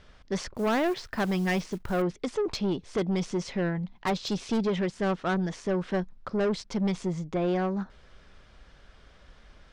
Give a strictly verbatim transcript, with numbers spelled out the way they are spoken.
"The squire's coming, I suppose, isn't he?" said Missus Hearn, as she seated herself on the sofa close to Missus Dale.